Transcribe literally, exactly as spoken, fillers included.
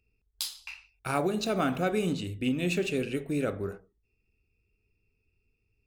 ahabw'enki abantu abaingi baine eishokye ririkwiragura.